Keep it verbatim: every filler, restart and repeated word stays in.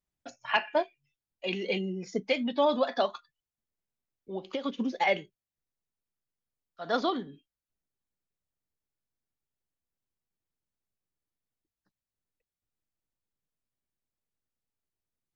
بس حتى ال- الستات بتقعد وقت اكتر وبتاخد فلوس اقل، فده ظلم.